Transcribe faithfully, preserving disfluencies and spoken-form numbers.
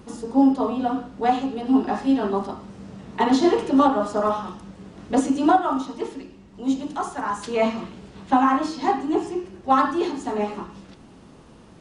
السكون طويلة، واحد منهم أخيرا نطق. أنا شاركت مرة بصراحة، بس دي مرة مش هتفرق ومش بتأثر على السياحة، فمعلش هدي نفسك وعديها بسماحة.